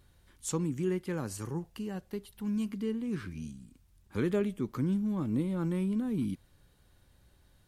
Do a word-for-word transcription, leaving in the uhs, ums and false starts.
co mi vyletěla z ruky a teď tu někde leží. Hledali tu knihu a ne a ne ji najít.